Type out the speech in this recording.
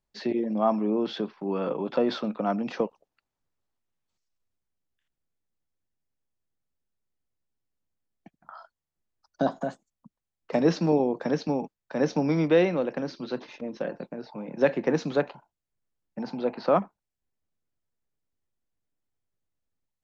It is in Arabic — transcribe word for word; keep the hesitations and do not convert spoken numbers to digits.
حسين وعمرو يوسف و... وتايسون كانوا عاملين شغل. كان اسمه كان اسمه كان اسمه ميمي باين، ولا كان اسمه زكي شاهين ساعتها؟ كان اسمه ايه؟ زكي، كان اسمه زكي. كان اسمه زكي صح؟